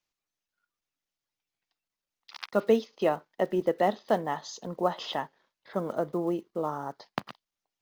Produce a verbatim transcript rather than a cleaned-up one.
Gobeithio y bydd y berthynas yn gwella rhwng y ddwy wlad.